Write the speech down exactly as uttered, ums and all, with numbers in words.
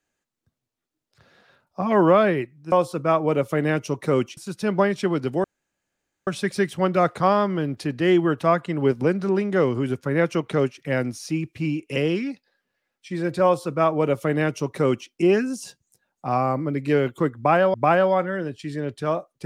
All right. Tell us about what a financial coach. This is Tim Blanchard with Divorce six six one dot com. And today we're talking with Linda Lingo, who's a financial coach and C P A. She's going to tell us about what a financial coach is. Uh, I'm going to give a quick bio bio on her, and then she's going to tell